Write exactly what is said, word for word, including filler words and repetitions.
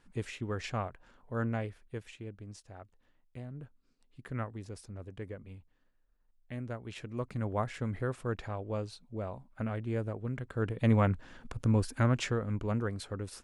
if she were shot, or a knife if she had been stabbed, and he could not resist another dig at me. And that we should look in a washroom here for a towel was, well, an idea that wouldn't occur to anyone but the most amateur and blundering sort of